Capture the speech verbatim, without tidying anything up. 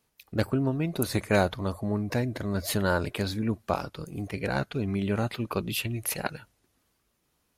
Da quel momento si è creata una comunità internazionale che ha sviluppato, integrato e migliorato il codice iniziale.